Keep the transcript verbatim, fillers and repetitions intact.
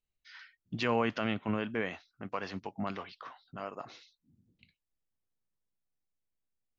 Yo voy también con lo del bebé, me parece un poco más lógico, la verdad.